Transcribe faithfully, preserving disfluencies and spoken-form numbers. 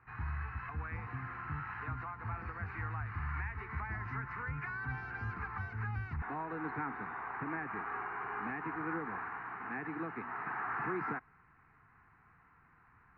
away. They'll talk about it the rest of your life. Magic fires for three. Got it! Off the buzzer! Ball into Thompson. To Magic. Magic with the dribble. Magic looking. Three seconds.